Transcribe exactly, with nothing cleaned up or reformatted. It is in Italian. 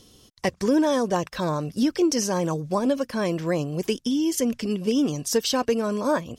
At Blue Nile dot com, you can design a one-of-a-kind ring with the ease and convenience of shopping online.